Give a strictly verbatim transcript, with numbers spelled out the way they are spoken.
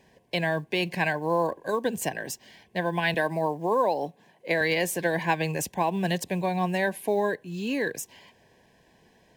in our big kind of rural urban centers, never mind our more rural areas that are having this problem, and it's been going on there for years.